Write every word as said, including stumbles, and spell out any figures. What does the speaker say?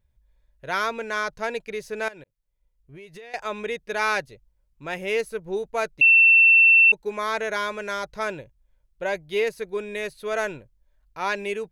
रामनाथन कृष्णन, विजय अमृतराज, महेश भूपति, उत्तम कुमार रामनाथन, प्रज्ञेश गुन्नेश्वरन आ निरुपमा